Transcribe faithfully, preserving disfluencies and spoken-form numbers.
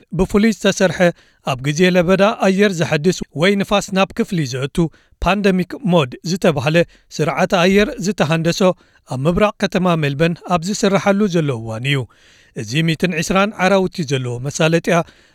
ብፍሉይ ዝተሰርሐ ኣብ ግዜ ለበዳ ኣየር ዝሐድስ ወይ ንፋስ ናብ ክፍሊ ዘእቱ ፓንደሚክ ሞድ ዝተባሃለ ስርዓተ ኣየር ዝተሃንደሶ ኣብ ምብራቕ ከተማ ሜልበርን ኣብ ዝስራሐሉ ዘሎ እዋን እዩ። እዚ ሚእትን ዒስራን ዓራውቲ ዘለዎ መሳለጥያ